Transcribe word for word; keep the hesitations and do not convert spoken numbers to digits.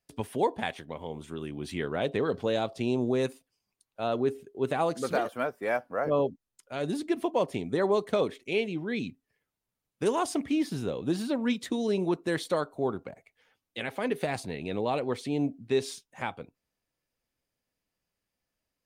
before Patrick Mahomes really was here, right? They were a playoff team with uh, with with Alex with Smith. Alex Smith, yeah, right. So uh, this is a good football team. They're well coached. Andy Reid. They lost some pieces though. This is a retooling with their star quarterback, and I find it fascinating. And a lot of we're seeing this happen.